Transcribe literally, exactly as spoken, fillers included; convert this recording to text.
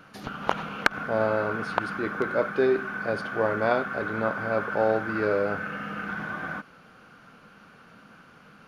Um, this will just be a quick update as to where I'm at. I do not have all the uh,